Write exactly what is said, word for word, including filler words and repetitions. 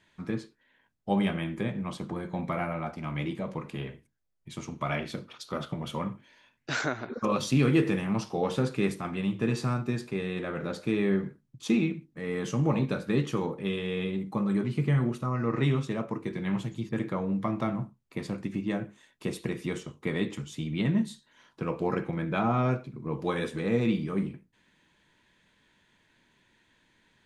antes. Obviamente no se puede comparar a Latinoamérica porque eso es un paraíso, las cosas como son. Pero sí, oye, tenemos cosas que están bien interesantes, que la verdad es que sí, eh, son bonitas. De hecho, eh, cuando yo dije que me gustaban los ríos era porque tenemos aquí cerca un pantano que es artificial, que es precioso, que de hecho, si vienes, te lo puedo recomendar, te lo lo puedes ver y oye.